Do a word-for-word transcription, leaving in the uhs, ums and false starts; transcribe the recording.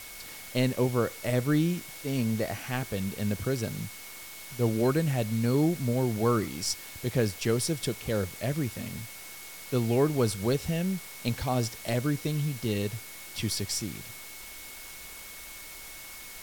And over everything that happened in the prison, the warden had no more worries because Joseph took care of everything. The Lord was with him and caused everything he did to succeed.